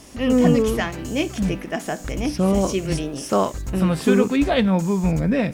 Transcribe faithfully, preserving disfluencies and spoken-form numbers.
うん、たぬきさんね来てくださってね、うん、久しぶりにそう、うん、その収録以外の部分がね